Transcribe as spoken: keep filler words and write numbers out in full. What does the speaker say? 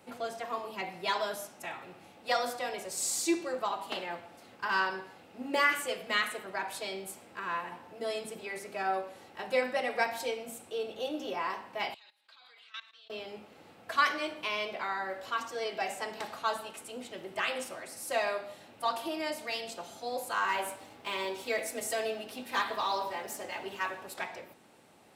Close to home we have Yellowstone. Yellowstone is a super volcano. Um, massive, massive eruptions uh, millions of years ago. Uh, there have been eruptions in India that have covered half the Indian continent and are postulated by some to have caused the extinction of the dinosaurs. So volcanoes range the whole size, and here at Smithsonian we keep track of all of them so that we have a perspective.